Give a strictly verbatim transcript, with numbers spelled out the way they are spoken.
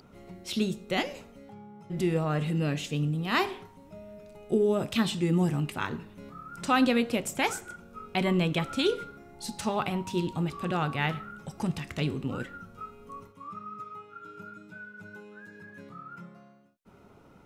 sliten, du har humörsvingningar och kanske du är morgonkvalm. Ta en graviditetstest. Är den negativ så ta en till om ett par dagar och kontakta jordmor.